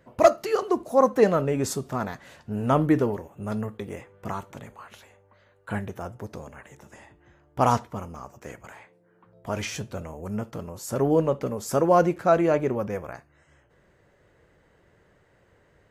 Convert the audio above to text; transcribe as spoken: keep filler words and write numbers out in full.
ಪ್ರತಿಯೊಂದು ಕೊರತೆಯನ್ನು ನೀಗಿಸುತ್ತಾನೆ. ನಂಬಿದವರು ನನ್ನೊಟ್ಟಿಗೆ ಪ್ರಾರ್ಥನೆ ಮಾಡಿರಿ, ಖಂಡಿತ ಅದ್ಭುತವು ನಡೆಯುತ್ತದೆ. ಪರಾತ್ಪರನಾದ ದೇವರೇ, ಪರಿಶುದ್ಧನು, ಉನ್ನತನು, ಸರ್ವೋನ್ನತನು, ಸರ್ವಾಧಿಕಾರಿಯಾಗಿರುವ ದೇವರೇ,